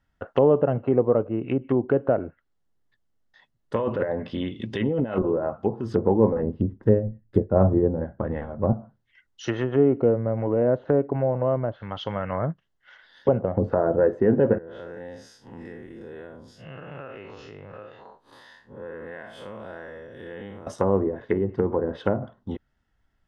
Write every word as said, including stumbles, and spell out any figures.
Todo tranquilo por aquí. ¿Y tú qué tal? Todo tranqui. Tenía una duda. Vos hace poco me dijiste que estabas viviendo en España, ¿verdad? Sí, sí, sí, que me mudé hace como nueve meses más o menos, ¿eh? Cuéntame. O sea, reciente, pero... El pasado viajé y estuve por allá. Y